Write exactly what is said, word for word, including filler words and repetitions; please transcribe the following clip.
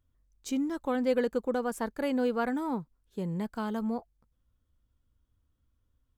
சின்ன குழந்தைகளுக்கு கூடவா சர்க்கரை நோய் வரணும்? என்ன காலமோ!